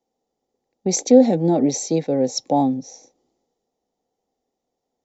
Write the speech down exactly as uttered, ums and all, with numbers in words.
we still have not received a response